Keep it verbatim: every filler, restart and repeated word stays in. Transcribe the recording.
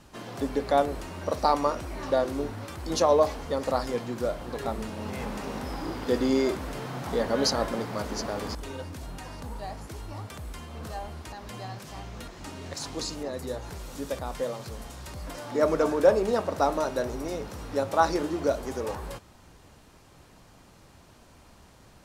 deg-degan pertama dan insya Allah yang terakhir juga untuk kami. Jadi ya kami sangat menikmati sekali. Sudah sih ya, tinggal kita menjalankan eksekusinya aja di T K P langsung. Ya mudah-mudahan ini yang pertama dan ini yang terakhir juga gitu loh.